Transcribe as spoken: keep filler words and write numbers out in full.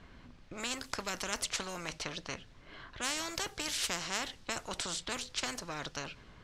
min kvadrat kilometrdir. Rayonda bir şəhər və otuz dörd kənd vardır.